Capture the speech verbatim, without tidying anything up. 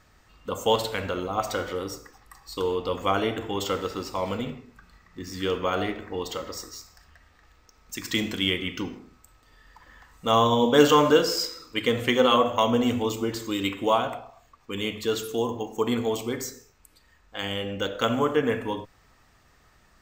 the first and the last address. So the valid host address is how many? This is your valid host addresses, sixteen thousand three hundred eighty-two. Now based on this, we can figure out how many host bits we require. We need just four, fourteen host bits, and the converted network